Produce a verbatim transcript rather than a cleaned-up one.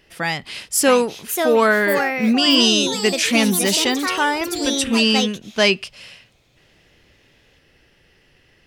Friend. So, right. so for, for me, me, the, the transition, transition time between, between like, like